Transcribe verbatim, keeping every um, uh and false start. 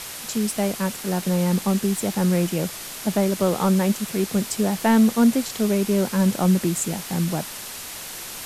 Tuesday at eleven a m on B C F M radio, available on ninety-three point two F M, on digital radio and on the B C F M web.